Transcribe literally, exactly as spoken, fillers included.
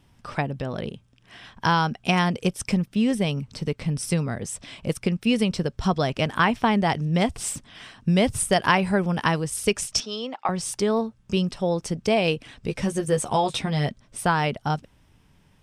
credibility. Um, and it's confusing to the consumers. It's confusing to the public. And I find that myths, myths that I heard when I was sixteen are still being told today because of this alternate side of